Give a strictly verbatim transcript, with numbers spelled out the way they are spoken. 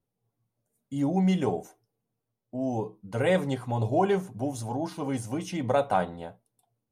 Іумільов. У древніх монголів був зворушливий звичай братання.